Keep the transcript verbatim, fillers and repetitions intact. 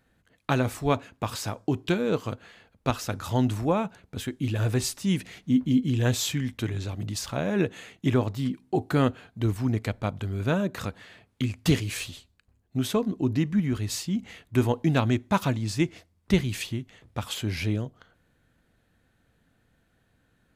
à la fois par sa hauteur, par sa grande voix, parce qu'il investive, il, il, il insulte les armées d'Israël, il leur dit « Aucun de vous n'est capable de me vaincre », il terrifie. Nous sommes au début du récit devant une armée paralysée, terrifiée par ce géant.